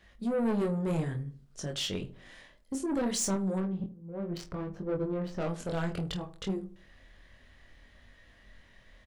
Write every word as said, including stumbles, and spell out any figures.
"You are a young man," said she. "Isn't there someone more responsible than yourself that I can talk to?"